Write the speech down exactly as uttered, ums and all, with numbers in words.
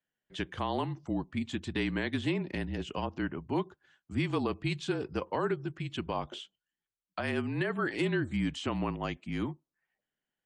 a column for Pizza Today magazine and has authored a book, Viva la Pizza, The Art of the Pizza Box. I have never interviewed someone like you.